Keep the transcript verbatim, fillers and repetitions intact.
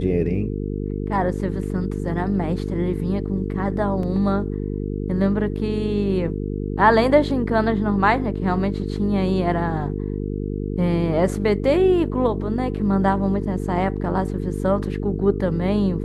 dinheirinho. Cara, o Silvio Santos era mestre, ele vinha com cada uma. Eu lembro que, além das gincanas normais, né, que realmente tinha aí, era é, S B T e Globo, né, que mandavam muito nessa época lá, Silvio Santos, Gugu também,